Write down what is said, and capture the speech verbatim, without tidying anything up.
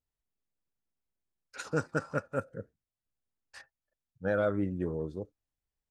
Meraviglioso.